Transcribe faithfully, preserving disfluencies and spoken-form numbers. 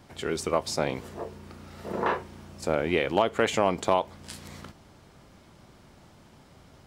pictures that I've seen. So yeah, low pressure on top.